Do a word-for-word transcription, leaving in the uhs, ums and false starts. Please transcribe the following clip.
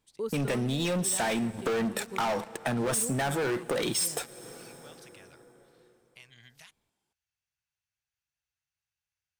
in the neon sign burned out and was never replaced.